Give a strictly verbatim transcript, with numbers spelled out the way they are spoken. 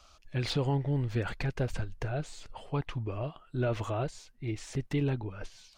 Elle se rencontre vers Catas Altas, Huatuba, Lavras et Sete Lagoas.